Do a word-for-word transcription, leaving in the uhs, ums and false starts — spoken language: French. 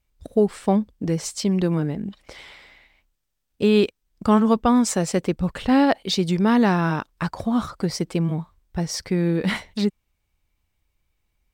profond d'estime de moi-même. Et quand je repense à cette époque-là, j'ai du mal à, à croire que c'était moi, parce que j'ai